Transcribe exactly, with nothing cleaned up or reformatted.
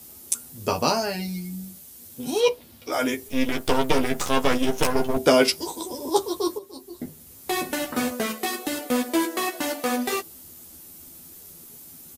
Bye bye. Allez, il est temps d'aller travailler, faire le montage.